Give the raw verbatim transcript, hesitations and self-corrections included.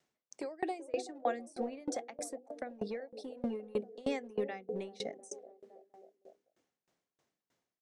The organization wanted Sweden to exit from the European Union and the United Nations.